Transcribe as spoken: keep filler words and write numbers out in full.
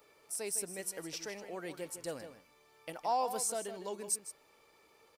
submits a restraining order against Dylan, and all of a sudden Logan's